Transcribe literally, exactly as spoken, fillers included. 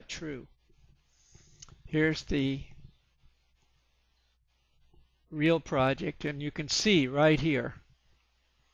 true. Here's the real project, and you can see right here